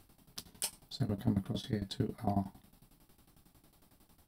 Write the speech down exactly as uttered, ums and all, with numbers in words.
So we'll come across here to our